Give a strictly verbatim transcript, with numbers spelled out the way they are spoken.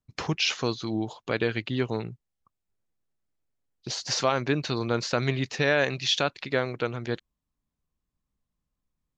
Putschversuch bei der Regierung. Das, das war im Winter so, und dann ist da Militär in die Stadt gegangen und dann haben wir halt